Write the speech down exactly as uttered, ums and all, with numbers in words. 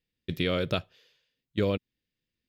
Joo.